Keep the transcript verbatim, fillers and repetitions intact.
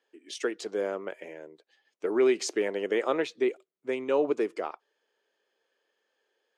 straight to them, and they're really expanding it. They under, they they know what they've got.